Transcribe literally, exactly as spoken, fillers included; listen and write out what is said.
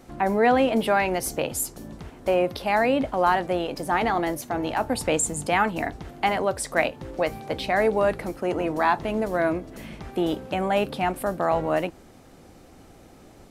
I'm really enjoying this space. They've carried a lot of the design elements from the upper spaces down here, and it looks great with the cherry wood completely wrapping the room, the inlaid camphor burl wood.